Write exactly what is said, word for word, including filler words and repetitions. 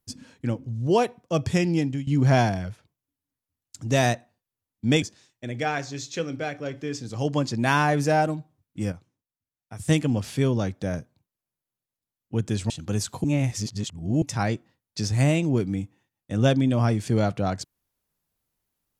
You know, what opinion do you have that makes, and the guy's just chilling back like this, and there's a whole bunch of knives at him? Yeah. I think I'm going to feel like that with this. But it's cool. Yeah, it's just tight. Just hang with me and let me know how you feel after I explain.